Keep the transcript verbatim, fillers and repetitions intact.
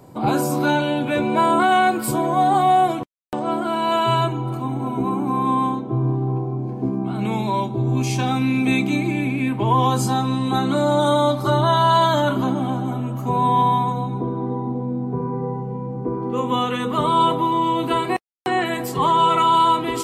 از قلب من تو کم کن، منو آغوشم بگیر، بازم منو غرقم کن. دوباره با